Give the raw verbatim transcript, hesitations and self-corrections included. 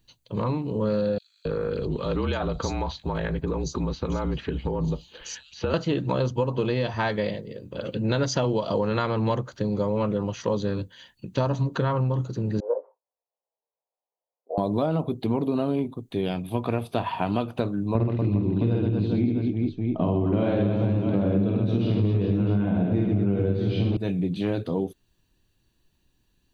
تمام و... وقالوا لي على كم مصنع يعني كده ممكن مثلا اعمل فيه الحوار ده. بس دلوقتي ناقص برضه ليا حاجه يعني، ان انا اسوق او ان انا اعمل ماركتنج عموما للمشروع زي ده. انت تعرف ممكن اعمل ماركتنج ازاي؟ والله انا كنت برضو ناوي، كنت يعني بفكر افتح مكتب للماركتنج كده، تسويق او لا مثلا اداره السوشيال ميديا، ان انا ادير السوشيال ميديا، البيجات او